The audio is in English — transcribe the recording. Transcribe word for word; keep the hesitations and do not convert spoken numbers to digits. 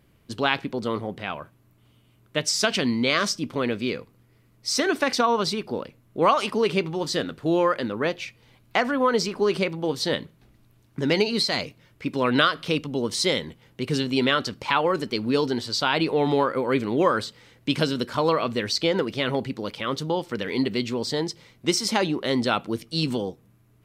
black people don't hold power. That's such a nasty point of view. Sin affects all of us equally. We're all equally capable of sin. The poor and the rich. Everyone is equally capable of sin. The minute you say people are not capable of sin because of the amount of power that they wield in a society, or more, or even worse, because of the color of their skin, that we can't hold people accountable for their individual sins, this is how you end up with evil